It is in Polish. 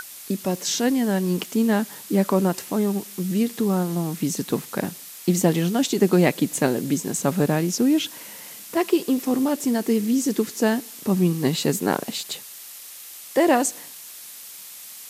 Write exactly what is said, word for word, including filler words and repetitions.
i patrzenie na LinkedIna jako na Twoją wirtualną wizytówkę. I w zależności tego, jaki cel biznesowy realizujesz, takie informacje na tej wizytówce powinny się znaleźć. Teraz